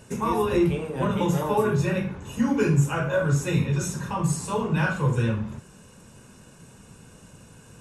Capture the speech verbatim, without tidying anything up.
Probably one of the most photogenic humans I've ever seen. It just comes so natural to him.